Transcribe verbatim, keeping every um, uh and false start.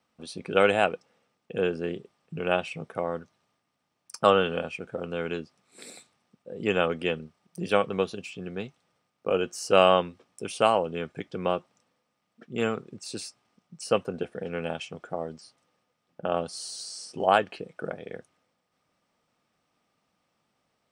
obviously because I already have it. It is a international card. On an international card, and there it is. You know, again, these aren't the most interesting to me, but it's um, they're solid. You know, picked them up. You know, it's just it's something different. International cards. Uh, slide kick right here.